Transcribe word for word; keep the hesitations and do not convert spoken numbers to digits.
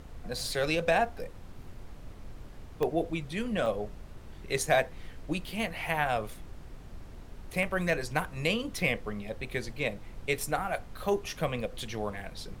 necessarily a bad thing. But what we do know is that we can't have tampering that is not name tampering yet, because again, it's not a coach coming up to Jordan Addison.